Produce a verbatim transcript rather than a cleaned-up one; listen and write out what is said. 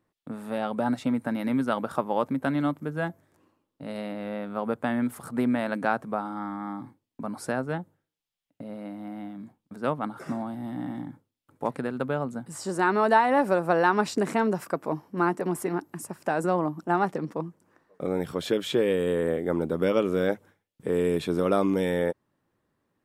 והרבה אנשים מתעניינים בזה, הרבה חברות מתעניינות בזה, והרבה פעמים מפחדים לגעת בנושא הזה. וזהו, ואנחנו פה כדי לדבר על זה. שזה היה מאוד איי-לבל, אבל למה שניכם דווקא פה? מה אתם עושים? אסף, תעזור לו. למה אתם פה? אז אני חושב שגם נדבר על זה, שזה עולם